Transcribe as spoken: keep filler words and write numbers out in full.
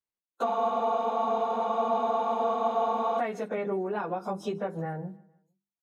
ก็ใครจะไปรู้ล่ะว่าเขาคิดแบบนั้น